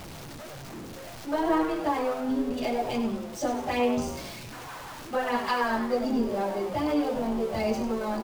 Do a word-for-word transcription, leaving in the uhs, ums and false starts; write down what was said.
Marami tayong hindi alam, and sometimes, mara, um, nagiging grounded tayo, grounded tayo sa mga